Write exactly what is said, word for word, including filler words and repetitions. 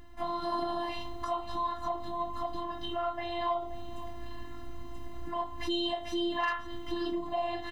ขอโทษขอโทษขอโทษที่ว่าแมวรถพี่พี่รักพี่ดูแล